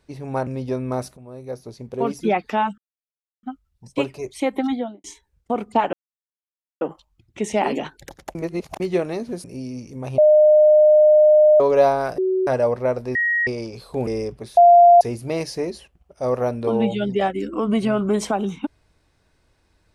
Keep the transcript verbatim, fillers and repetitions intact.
y sumar un millón más como de gastos Por si imprevistos, acaso. Sí, porque siete millones por caro que se sí, haga. diez millones es- y imagínate, logra empezar a ahorrar desde junio, eh, pues seis meses, Un ahorrando millón un, diario, un millón un- mensual.